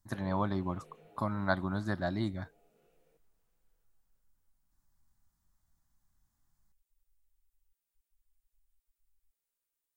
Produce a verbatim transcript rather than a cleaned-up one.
Entrené voleibol con algunos de la liga.